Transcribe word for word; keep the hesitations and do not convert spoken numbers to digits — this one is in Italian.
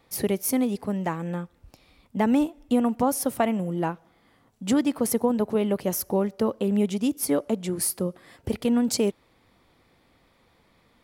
Resurrezione di condanna. Da me io non posso fare nulla. Giudico secondo quello che ascolto e il mio giudizio è giusto, perché non cerco